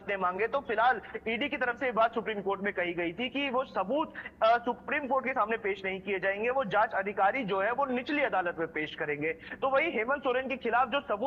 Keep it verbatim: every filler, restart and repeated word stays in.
ने मांगे। तो फिलहाल ईडी की तरफ से ये बात सुप्रीम कोर्ट में कही गई थी कि वो सबूत सुप्रीम कोर्ट के सामने पेश नहीं किए जाएंगे, वो जांच अधिकारी जो है वो निचली अदालत में पेश करेंगे। तो वही हेमंत सोरेन के खिलाफ जो सबूत